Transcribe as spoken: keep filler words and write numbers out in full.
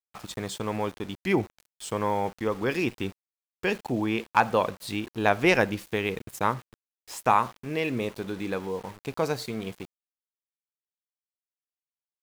ce ne sono molto di più, sono più agguerriti, per cui ad oggi la vera differenza sta nel metodo di lavoro. Che cosa significa?